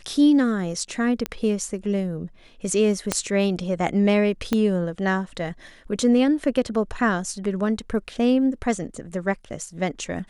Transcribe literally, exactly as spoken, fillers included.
Keen eyes tried to pierce the gloom. His ears were strained to hear that merry peal of laughter, which in the unforgettable past had been one to proclaim the presence of the reckless adventurer.